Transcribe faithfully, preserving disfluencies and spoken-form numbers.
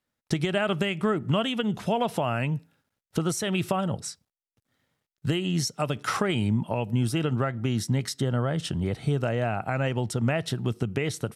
to get out of their group, not even qualifying for the semi-finals. These are the cream of New Zealand rugby's next generation, yet here they are, unable to match it with the best that